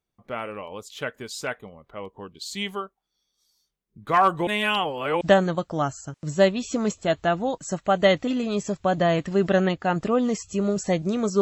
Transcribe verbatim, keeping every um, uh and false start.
Not bad at all. Let's check this second one. Pellicord Deceiver. Gargoyle данного класса. В зависимости от того, совпадает или не совпадает выбранный контрольный стимул с одним из